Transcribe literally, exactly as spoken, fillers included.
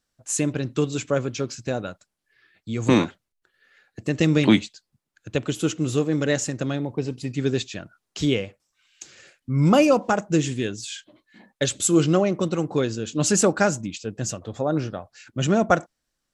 sempre em todos os private jokes até à data. E eu vou hum. dar. Atentem bem Ui. nisto. Até porque as pessoas que nos ouvem merecem também uma coisa positiva deste género. Que é, maior parte das vezes, as pessoas não encontram coisas, não sei se é o caso disto, atenção, estou a falar no geral, mas a maior parte